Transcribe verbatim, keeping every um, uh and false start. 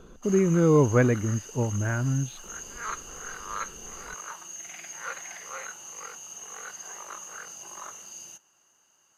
What do you know of elegance or manners?